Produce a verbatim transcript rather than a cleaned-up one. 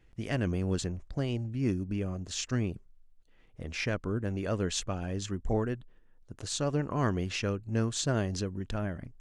The enemy was in plain view beyond the stream, and Shepard and the other spies reported that the Southern army showed no signs of retiring.